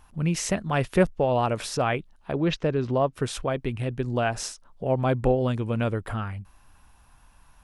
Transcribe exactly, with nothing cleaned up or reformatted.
When he sent my fifth ball out of sight, I wished that his love for swiping had been less, or my bowling of another kind.